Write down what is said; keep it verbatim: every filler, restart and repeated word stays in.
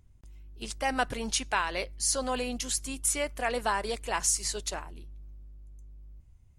Il tema principale sono le ingiustizie tra le varie classi sociali.